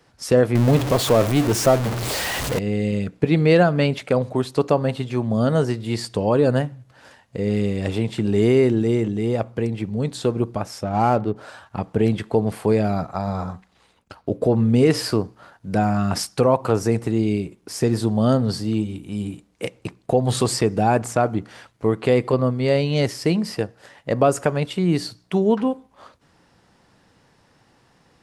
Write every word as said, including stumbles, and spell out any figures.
serve muito para sua vida, sabe? É, primeiramente, que é um curso totalmente de humanas e de história, né? É, a gente lê, lê, lê, aprende muito sobre o passado, aprende como foi a, a- o começo das trocas entre seres humanos e, e- e como sociedade, sabe? Porque a economia, em essência, é basicamente isso. Tudo